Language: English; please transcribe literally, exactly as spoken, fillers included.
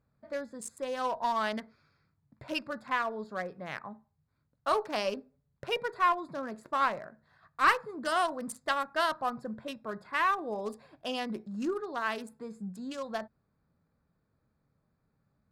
There's a sale on paper towels right now. Okay, paper towels don't expire. I can go and stock up on some paper towels and utilize this deal that